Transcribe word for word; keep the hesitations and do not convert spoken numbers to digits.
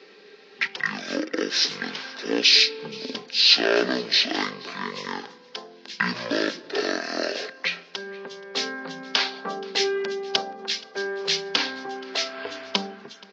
Zahlungseingänge immer parat.